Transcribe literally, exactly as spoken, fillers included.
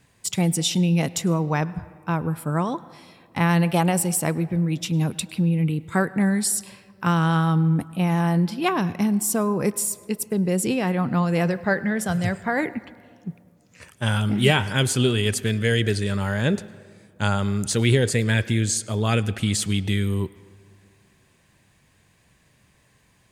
transitioning it to a web uh, referral. And again, as I said, we've been reaching out to community partners. Um, and yeah, and so it's it's been busy. I don't know the other partners on their part. Um, yeah, absolutely. It's been very busy on our end. Um, so we here at Saint Matthews, a lot of the piece we do